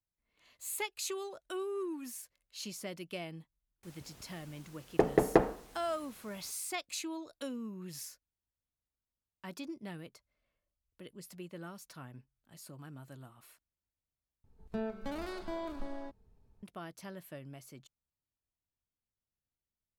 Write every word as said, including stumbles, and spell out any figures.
"Sexual ooze," she said again, with a determined wickedness. Oh, for a sexual ooze! I didn't know it, but it was to be the last time I saw my mother laugh. And by a telephone message.